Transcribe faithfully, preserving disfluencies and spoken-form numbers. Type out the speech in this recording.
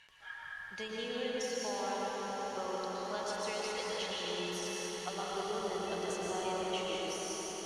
The newest form both clusters and chains along the movement of the Sabayan troops.